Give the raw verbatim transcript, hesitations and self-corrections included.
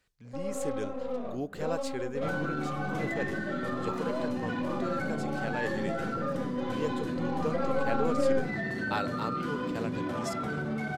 লি Siddle গো খেলা ছেড়ে দেবে বলে ঠিক করে ফেলে যখন একটা কম্পিউটারের কাছে খেলায় হেরে যায়। উনি একজন দুর্দান্ত খেলোয়াড় ছিলেন আর আমি ওর খেলাটা মিস করি।